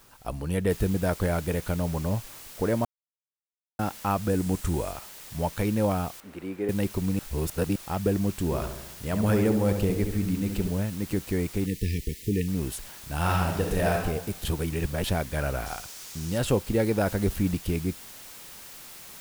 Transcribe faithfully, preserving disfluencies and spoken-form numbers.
amu nĩendete mĩthako ya ngerekano mũno kũrĩa Abel Mutua mwaka-inĩ wa ngiri igĩrĩ na ikũmi hostadi Abel Mutua nĩamũheire mweke gĩbindi-inĩ kĩmwe nĩkĩo kĩoĩkaine ta Hepe Kule News na haha njata yake ĩkĩcogaire mbeca ngarara. Nĩacokire agĩthaka gĩbindi kĩngĩ